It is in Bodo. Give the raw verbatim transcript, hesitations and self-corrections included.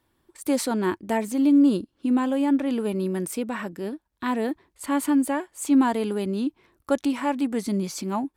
स्टेशना दार्जिलिंनि हिमालयान रेलवेनि मोनसे बाहागो आरो सा सानजा सीमा रेलवेनि कटिहार डिवीजननि सिङाव।